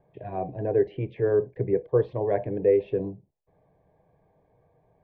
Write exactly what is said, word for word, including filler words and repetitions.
um, another teacher, could be a personal recommendation.